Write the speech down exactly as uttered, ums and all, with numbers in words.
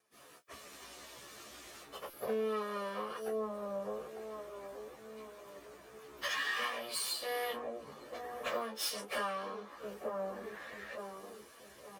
还是不知道。